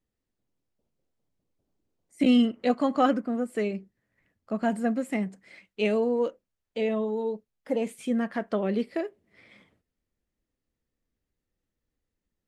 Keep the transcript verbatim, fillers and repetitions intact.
Sim, eu concordo com você. Concordo cem por cento. Eu, eu cresci na católica.